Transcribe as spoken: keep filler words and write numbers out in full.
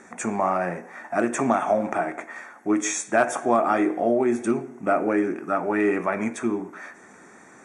to my add it to my home pack, which that's what I always do. That way, that way, if I need to